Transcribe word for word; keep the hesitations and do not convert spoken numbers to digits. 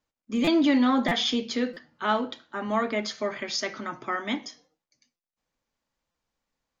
Didn't you know that she took out a mortgage for her second apartment?